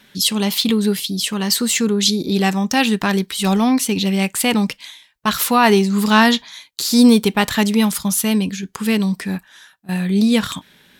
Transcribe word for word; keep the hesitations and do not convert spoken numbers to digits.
sur la philosophie, sur la sociologie. Et l'avantage de parler plusieurs langues, c'est que j'avais accès donc parfois à des ouvrages qui n'étaient pas traduits en français, mais que je pouvais donc euh, euh, lire